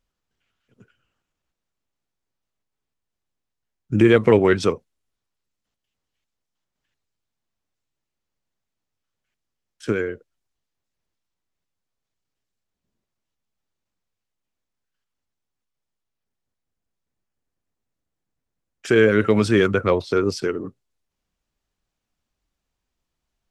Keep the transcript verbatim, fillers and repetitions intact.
Diría por Wilson. Sí, sí, el como siguiente House, es decir,